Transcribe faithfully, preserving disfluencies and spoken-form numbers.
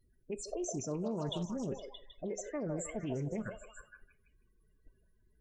Its faces are large and broad, and its hands heavy and black.